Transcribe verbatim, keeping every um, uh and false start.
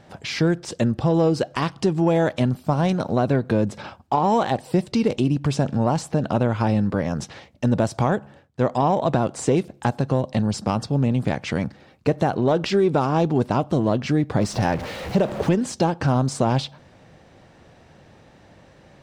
shirts and polos, activewear, and fine leather goods, all at fifty to eighty percent less than other high-end brands. And the best part? They're all about safe, ethical, and responsible manufacturing. Get that luxury vibe without the luxury price tag. Hit up quince.com slash